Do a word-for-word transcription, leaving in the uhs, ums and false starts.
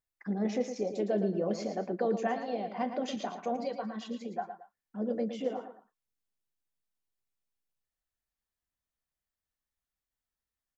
可能是写这个理由写的不够专业，他都是找中介帮他申请的，然后就被拒了。